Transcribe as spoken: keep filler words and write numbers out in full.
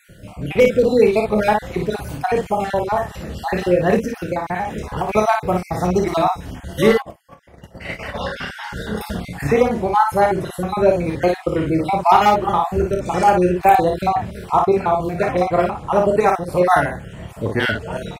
நினைக்கிறது இயல்புல இப்ப தலைப்பணங்கள அது நடிச்சிட்டு இருக்காங்க. அவங்களதான் இப்ப நம்ம சந்திக்கலாம். ஜீவன் குமார் சார் சொன்னதை நீங்க கேள்விப்பட்டிருக்கீங்க. பாராளுமன்றம் அவங்களுக்கு தகராறு இருக்கா என்ன அப்படின்னு அவங்க கிட்ட கேட்கறோம். அதை பத்தி அவங்க சொல்றாங்க. ஓகே,